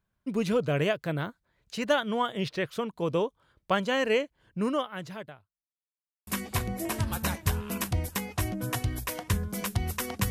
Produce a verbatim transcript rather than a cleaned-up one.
ᱵᱩᱡᱷᱟᱹᱣ ᱫᱟᱲᱮᱭᱟᱜ ᱠᱟᱱᱟ ᱪᱮᱫᱟᱜ ᱱᱚᱶᱟ ᱤᱱᱥᱴᱨᱩᱠᱥᱚᱱ ᱠᱚᱫᱚ ᱯᱟᱸᱡᱟᱭ ᱨᱮ ᱱᱩᱱᱟᱹᱜ ᱟᱡᱷᱟᱴᱟ ᱾